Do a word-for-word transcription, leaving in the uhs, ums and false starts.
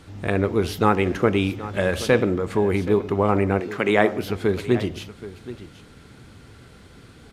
And it was nineteen twenty-seven before he built the one. In nineteen twenty-eight was the first vintage.